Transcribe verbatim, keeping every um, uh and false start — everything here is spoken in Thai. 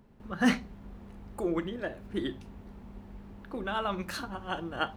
ไม่กูนี่แหละผิดกูน่ารำคาญอะ